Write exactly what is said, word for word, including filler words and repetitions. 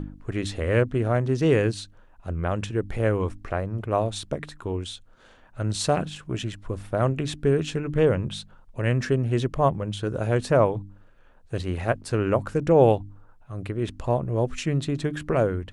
put his hair behind his ears, and mounted a pair of plain glass spectacles, and such was his profoundly spiritual appearance on entering his apartments at the hotel, that he had to lock the door and give his partner opportunity to explode.